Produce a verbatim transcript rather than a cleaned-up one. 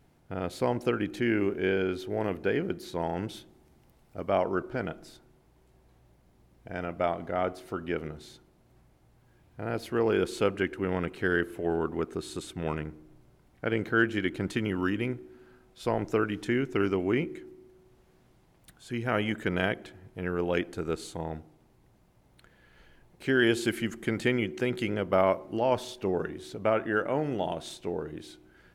Uh, Psalm thirty-two is one of David's psalms about repentance and about God's forgiveness. And that's really a subject we want to carry forward with us this morning. I'd encourage you to continue reading Psalm thirty-two through the week. See how you connect and relate to this psalm. Curious if you've continued thinking about lost stories, about your own lost stories.